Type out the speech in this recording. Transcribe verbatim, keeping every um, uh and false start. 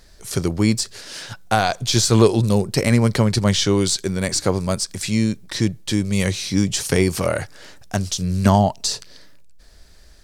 for the weed. Uh, just a little note to anyone coming to my shows in the next couple of months, if you could do me a huge favour and not